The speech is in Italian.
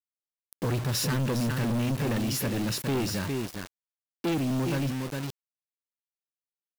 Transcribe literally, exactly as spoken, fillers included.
Sto ripassando mentalmente la lista della spesa. Eri in modalità